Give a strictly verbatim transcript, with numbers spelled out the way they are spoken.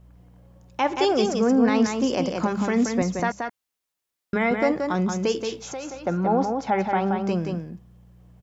Everything is going nicely at the conference when suddenly an American on stage says the most terrifying thing.